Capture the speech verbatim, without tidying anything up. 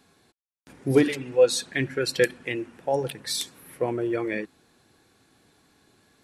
William was interested in politics from a young age.